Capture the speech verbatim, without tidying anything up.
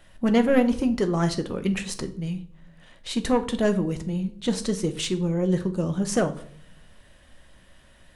Whenever anything delighted or interested me, she talked it over with me just as if she were a little girl herself.